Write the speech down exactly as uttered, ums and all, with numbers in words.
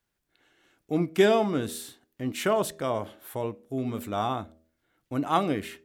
Om kermis en kjørskar folk brume flere, og angisch